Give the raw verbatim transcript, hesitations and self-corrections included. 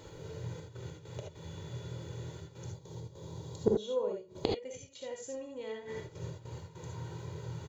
джой это сейчас у меня